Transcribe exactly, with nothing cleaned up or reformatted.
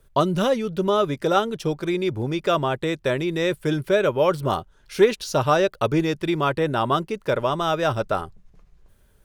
અંધાધૂધમાં વિકલાંગ છોકરીની ભૂમિકા માટે તેણીને ફિલ્મફેર એવોર્ડ્સમાં શ્રેષ્ઠ સહાયક અભિનેત્રી માટે નામાંકિત કરવામાં આવ્યાં હતાં.